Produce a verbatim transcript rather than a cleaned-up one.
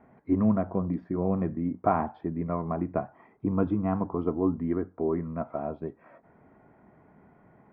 in una condizione di pace, di normalità. Immaginiamo cosa vuol dire poi in una fase